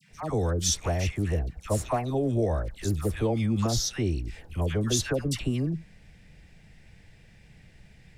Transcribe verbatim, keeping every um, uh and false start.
Ford splash event. The Final War is the film you must see. November seventeenth.